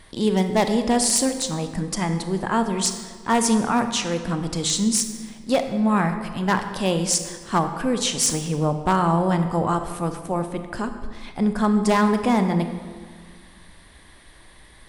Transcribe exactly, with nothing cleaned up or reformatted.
Even that he does certainly contend with others, as in archery competitions, yet mark, in that case, how courteously he will bow and go up for the forfeit cup, and come down again and again.